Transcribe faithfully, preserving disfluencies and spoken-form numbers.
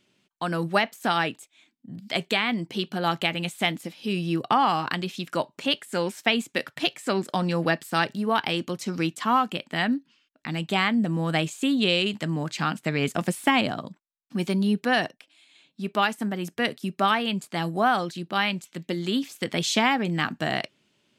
On a website, again, people are getting a sense of who you are. And if you've got pixels, Facebook pixels on your website, you are able to retarget them. And again, the more they see you, the more chance there is of a sale. With a new book, you buy somebody's book, you buy into their world, you buy into the beliefs that they share in that book.